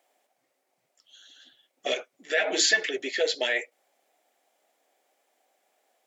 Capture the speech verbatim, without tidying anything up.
But that was simply because my